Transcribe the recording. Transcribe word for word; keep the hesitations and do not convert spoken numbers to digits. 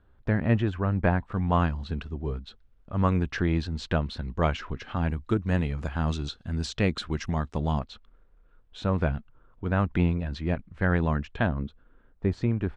Their edges run back for miles into the woods, among the trees and stumps and brush which hide a good many of the houses and the stakes which mark the lots, so that, without being as yet very large towns, they seem to